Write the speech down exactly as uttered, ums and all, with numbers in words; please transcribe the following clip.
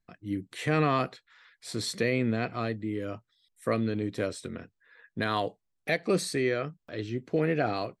You cannot sustain that idea from the New Testament. Now, ecclesia, as you pointed out,